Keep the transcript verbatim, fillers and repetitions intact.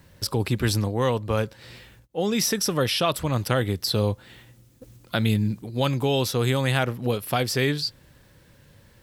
goalkeepers in the world, but only six of our shots went on target. So, I mean, one goal. So he only had, what, five saves?